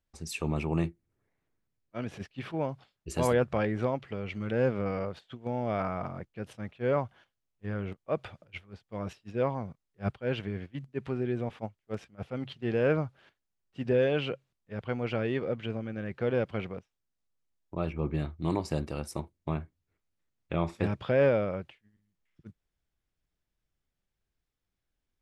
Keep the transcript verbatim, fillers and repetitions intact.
c'est sur ma journée. Ah, mais c'est ce qu'il faut, hein. Et ça, Moi, c'est regarde, par exemple, euh, je me lève euh, souvent à quatre cinq heures et euh, je- hop, je vais au sport à six heures et après, je vais vite déposer les enfants. Tu vois, c'est ma femme qui les lève, petit-déj, et après, moi, j'arrive, hop, je les emmène à l'école et après, je bosse. ouais, je vois bien. Non, non, c'est intéressant. Ouais. Et en Et fait, après, euh, tu